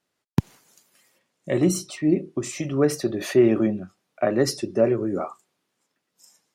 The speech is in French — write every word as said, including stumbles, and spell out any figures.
Elle est située au sud-ouest de Féérune, à l'est d'Al Ruā.